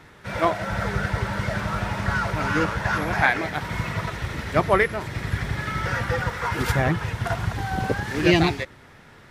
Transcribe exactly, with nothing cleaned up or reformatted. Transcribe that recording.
เนาะอยู่อยู่ข้างแขนมั้งอ่ะเดี๋ยวโปลิสเนาะอีกแขน